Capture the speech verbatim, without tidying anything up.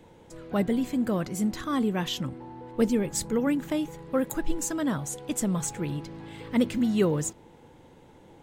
Why belief in God is entirely rational. Whether you're exploring faith or equipping someone else, it's a must-read, and it can be yours